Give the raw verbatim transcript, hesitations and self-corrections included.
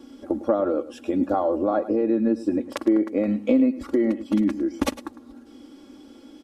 products can cause lightheadedness in inexperienced users.